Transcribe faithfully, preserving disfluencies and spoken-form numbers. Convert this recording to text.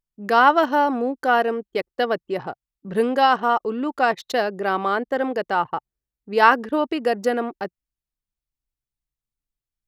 गावः मूकारं त्यक्तवत्यः, भृङ्गाः उल्लूकाश्च ग्रामान्तरं गताः, व्याघ्रोपि गर्जनम् अकरोत्।